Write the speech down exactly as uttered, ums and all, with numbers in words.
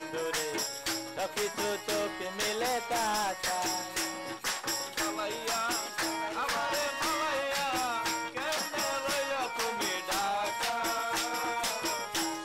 দূরে সবকিছু চোখ মিলে তাকায় পালাইয়া আমারে পালাইয়া কেমনে রইলা তুমি ঢাকা